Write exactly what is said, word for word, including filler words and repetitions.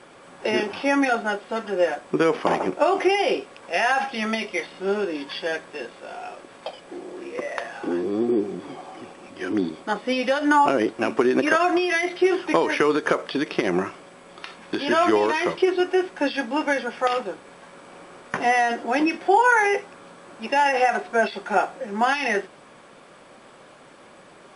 And cameo's not subbed to that. They'll find it. Okay. After you make your smoothie, check this out. Ooh, yeah. Ooh, yummy. Now see, you don't know. All right, now put it in the you cup. You don't need ice cubes. Oh, show the cup to the camera. This you is your cup. You don't need ice cubes with this because your blueberries were frozen. And when you pour it, you got to have a special cup. And mine is